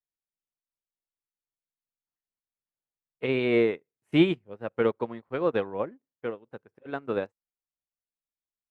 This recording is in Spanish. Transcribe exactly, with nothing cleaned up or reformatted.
Eh, sí, o sea, pero como en juego de rol, pero puta, te estoy hablando de